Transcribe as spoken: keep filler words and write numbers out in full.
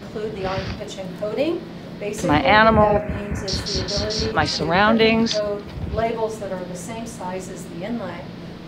Include the on pitch encoding. Basically, my animal, what that means is the ability my surroundings, to encode labels that are the same size as the inlay.